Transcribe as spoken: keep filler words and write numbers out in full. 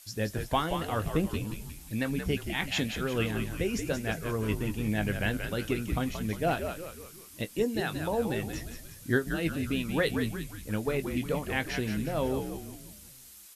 that define our thinking, and then we take actions early on based on that early thinking, that event, like getting punched in the gut. And in that moment, your life is being written in a way that you don't actually know